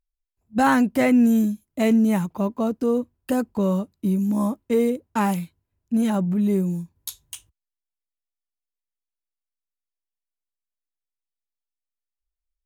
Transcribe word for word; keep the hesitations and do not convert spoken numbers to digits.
Bánkẹ́ ni ẹni àkọ́kọ́ tó kẹ́kọ̀ọ́ ìmọ̀ A I ní abúlé wọn.